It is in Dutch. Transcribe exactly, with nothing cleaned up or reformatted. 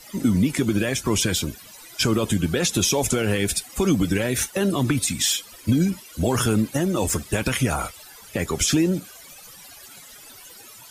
Unieke bedrijfsprocessen, zodat u de beste software heeft voor uw bedrijf en ambities. Nu, morgen en over dertig jaar. Kijk op slim